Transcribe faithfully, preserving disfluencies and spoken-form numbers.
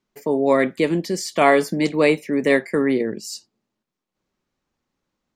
award given to stars midway through their careers.